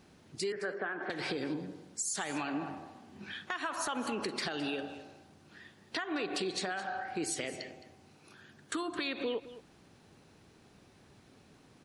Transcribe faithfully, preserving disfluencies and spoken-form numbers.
Jesus answered him, Simon, I have something to tell you. Tell me, teacher, he said. Two people